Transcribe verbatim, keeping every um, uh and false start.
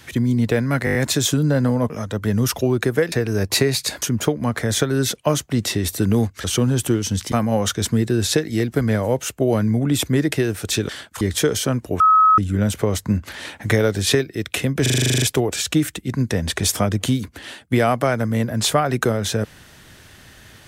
Epidemien i Danmark er tilsyneladende under, og der bliver nu skruet gevaldigt af test. Symptomer kan således også blive testet nu. Sundhedsstyrelsen fremover skal smittede selv hjælpe med at opspore en mulig smittekæde, fortæller direktør Søren Bro i Jyllandsposten. Han kalder det selv et kæmpe stort skift i den danske strategi. Vi arbejder med en ansvarliggørelse af